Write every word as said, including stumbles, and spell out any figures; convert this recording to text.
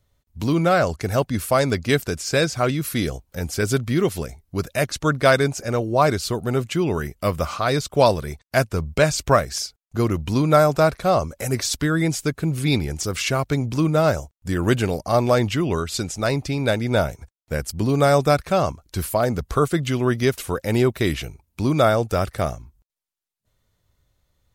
Blue Nile can help you find the gift that says how you feel and says it beautifully, with expert guidance and a wide assortment of jewelry of the highest quality at the best price. Go to Blue Nile dot com and experience the convenience of shopping Blue Nile, the original online jeweler since nineteen ninety-nine. That's Blue Nile dot com to find the perfect jewelry gift for any occasion. Blue Nile dot com.